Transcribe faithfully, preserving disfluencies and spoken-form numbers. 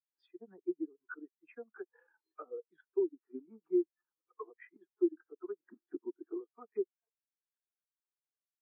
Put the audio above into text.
с Еленой Игоревной Колесниченко, историк религии, вообще историк, сотрудник Института философии.